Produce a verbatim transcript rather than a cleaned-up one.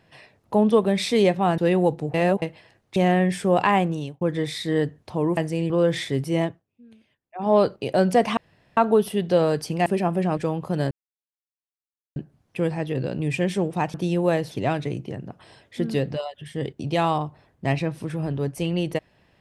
工作跟事业放，所以我不会先说爱你，或者是投入感情里多的时间。嗯然后，嗯，在他他过去的情感非常非常中，可能就是他觉得女生是无法第一位体谅这一点的，是觉嗯得就是一定要男生付出很多精力在。